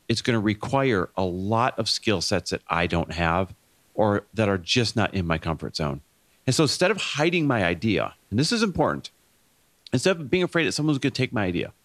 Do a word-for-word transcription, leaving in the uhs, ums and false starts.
it's going to require a lot of skill sets that I don't have or that are just not in my comfort zone. And so instead of hiding my idea, and this is important, instead of being afraid that someone's going to take my idea,